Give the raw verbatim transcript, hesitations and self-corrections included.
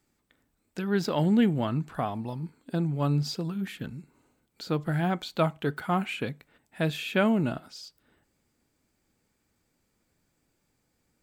There is only one problem and one solution. So perhaps Doctor Kaushik has shown us